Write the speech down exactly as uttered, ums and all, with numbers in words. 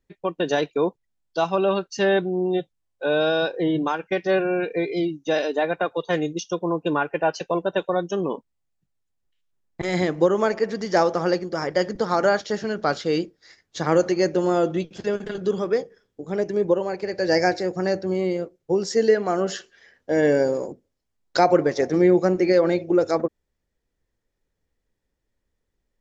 করতে যায় কেউ, তাহলে হচ্ছে উম, আহ, এই মার্কেটের এই এই জায়- জায়গাটা কোথায়, নির্দিষ্ট কোনো কি মার্কেট আছে কলকাতায় করার জন্য? হ্যাঁ হ্যাঁ, বড় মার্কেট যদি যাও তাহলে কিন্তু এটা কিন্তু হাওড়া স্টেশনের পাশেই। হাওড়া থেকে তোমার দুই কিলোমিটার দূর হবে। ওখানে তুমি বড় মার্কেট একটা জায়গা আছে, ওখানে তুমি হোলসেলে মানুষ আহ, কাপড় বেচে, তুমি ওখান থেকে অনেকগুলা কাপড়